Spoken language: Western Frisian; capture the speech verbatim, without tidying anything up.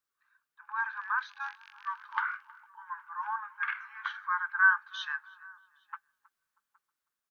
De boargemaster ropt op om in brânende kies foar it raam te setten.